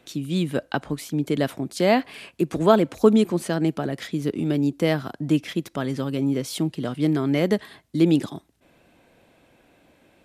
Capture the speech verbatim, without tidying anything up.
qui vivent à proximité de la frontière et pour voir les premiers concernés par la crise humanitaire décrite par les organisations qui leur viennent en aide, les migrants.